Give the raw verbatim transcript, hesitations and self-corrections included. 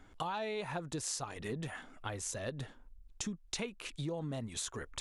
I have decided, I said, to take your manuscript.